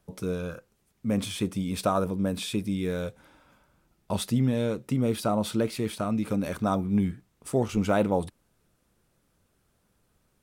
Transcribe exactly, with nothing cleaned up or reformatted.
wat uh, Manchester City in staat heeft, wat Manchester City uh, als team, uh, team heeft staan, als selectie heeft staan. Die kan echt namelijk nu, vorig seizoen zeiden we al,